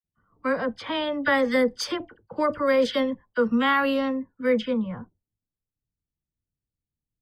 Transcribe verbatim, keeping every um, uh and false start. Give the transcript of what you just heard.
were obtained by the Tip Corporation of Marion, Virginia.